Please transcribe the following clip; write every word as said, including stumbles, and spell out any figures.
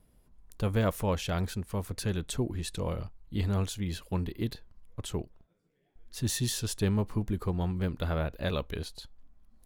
der hver får chancen for at fortælle to historier i henholdsvis runde et og to. Til sidst så stemmer publikum om, hvem der har været allerbedst.